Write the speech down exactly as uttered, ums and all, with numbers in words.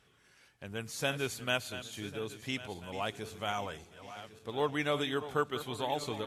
And then send this message to those people in the Lycus Valley. But Lord, we know that your purpose was also that